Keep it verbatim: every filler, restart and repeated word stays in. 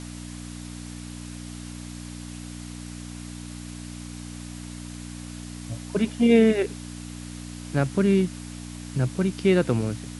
ナポリ系ナポリナポリ系だと思うんですよ。